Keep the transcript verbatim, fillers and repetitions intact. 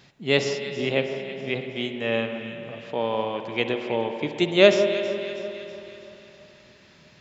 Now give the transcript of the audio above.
Yes, we have we have been um, for together for fifteen years.